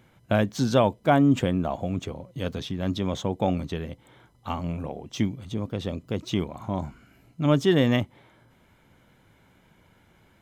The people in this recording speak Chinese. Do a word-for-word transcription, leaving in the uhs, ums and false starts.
来制造甘泉老红酒，也就是咱今麦所讲的这个红露酒，今麦加上介酒啊哈。那么这个呢，